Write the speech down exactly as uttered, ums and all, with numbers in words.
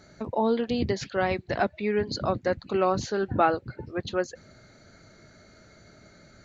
I have already described the appearance of that colossal bulk, which was